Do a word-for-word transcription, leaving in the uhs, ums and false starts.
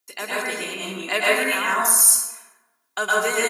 to everything in you, everything else of this